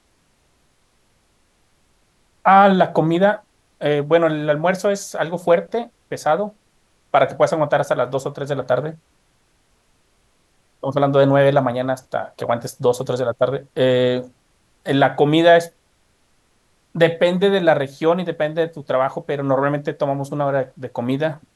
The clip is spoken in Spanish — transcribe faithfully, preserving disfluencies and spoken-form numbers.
Ah, la comida, eh, bueno, el almuerzo es algo fuerte, pesado, para que puedas aguantar hasta las dos o tres de la tarde. Estamos hablando de nueve de la mañana hasta que aguantes dos o tres de la tarde. Eh, la comida es, depende de la región y depende de tu trabajo, pero normalmente tomamos una hora de comida.